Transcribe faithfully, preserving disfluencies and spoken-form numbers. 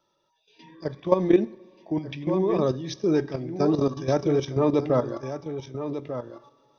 Actualment continua a la llista de cantants del Teatre Nacional de Praga.